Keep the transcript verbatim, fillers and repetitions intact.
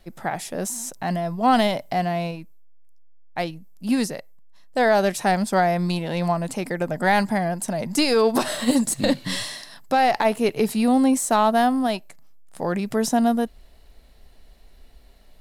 precious and I want it and I I use it. There are other times where I immediately want to take her to the grandparents, and I do, but mm-hmm. but I could, if you only saw them like forty percent of the